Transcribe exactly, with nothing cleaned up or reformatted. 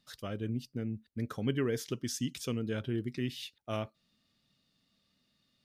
war der nicht einen, einen Comedy-Wrestler besiegt, sondern der hat halt wirklich äh,